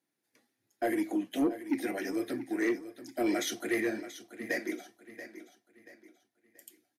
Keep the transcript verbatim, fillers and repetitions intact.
Agricultor i treballador temporer en la sucrera d'Épila.